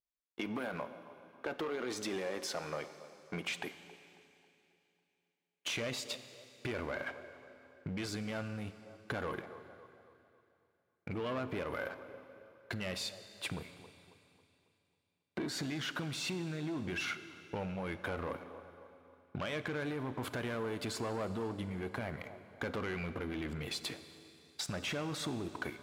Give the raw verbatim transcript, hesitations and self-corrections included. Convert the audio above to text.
и Бену, который разделяет со мной мечты. Часть первая. Безымянный король. Глава первая. Князь тьмы. Ты слишком сильно любишь, о мой король. Моя королева повторяла эти слова долгими веками, которые мы провели вместе. Сначала с улыбкой,